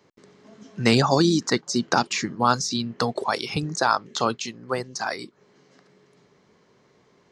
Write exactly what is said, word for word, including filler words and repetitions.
你可以直接搭荃灣綫到葵興站再轉 van 仔